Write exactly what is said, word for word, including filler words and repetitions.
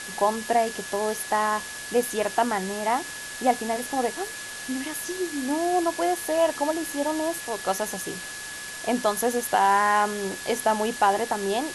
tu contra y que todo está de cierta manera y al final es como de, ¡ah! No era así, no, no puede ser, ¿cómo le hicieron esto? Cosas así. Entonces está, está muy padre también